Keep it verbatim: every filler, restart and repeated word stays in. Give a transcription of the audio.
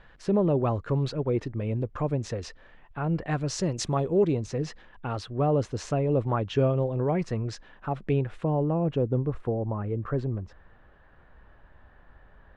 Similar welcomes awaited me in the provinces, and ever since my audiences, as well as the sale of my journal and writings, have been far larger than before my imprisonment.